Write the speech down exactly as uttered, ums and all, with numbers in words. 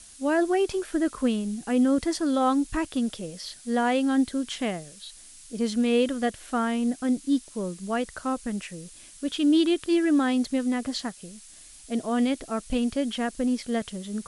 While waiting for the Queen, I notice a long packing case lying on two chairs. It is made of that fine, unequalled white carpentry which immediately reminds me of Nagasaki, and on it are painted Japanese letters in